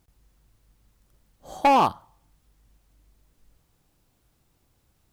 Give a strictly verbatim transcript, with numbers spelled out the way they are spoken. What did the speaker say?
画